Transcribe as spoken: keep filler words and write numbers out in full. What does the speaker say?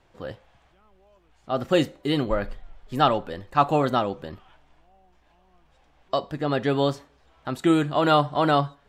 Play. Oh, the plays, it didn't work. He's not open. Kyle Korver's not open. Oh, pick up my dribbles. I'm screwed. Oh no, oh no.